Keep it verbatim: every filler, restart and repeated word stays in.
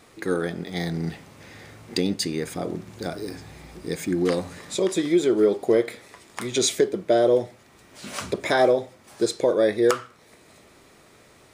and, and dainty, if I would, uh, if you will. So to use it real quick, you just fit the battle, the paddle, this part right here,